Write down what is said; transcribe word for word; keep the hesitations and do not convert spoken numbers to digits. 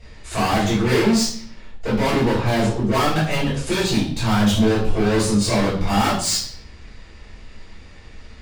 five degrees, the body will have one and thirty times more pores than solid parts.